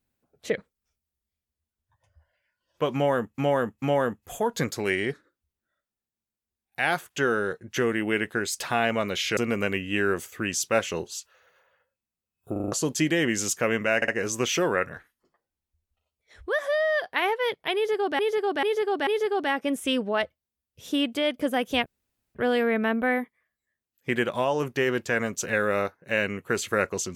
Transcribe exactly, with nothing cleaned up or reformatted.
True. But more, more, more importantly, after Jodie Whittaker's time on the show and then a year of three specials, Russell T Davies is coming back as the showrunner. Woohoo! I haven't. I need to go back. I need to go back. I need to go back. I need to go back and see what he did because I can't really remember. He did all of David Tennant's era and Christopher Eccleston's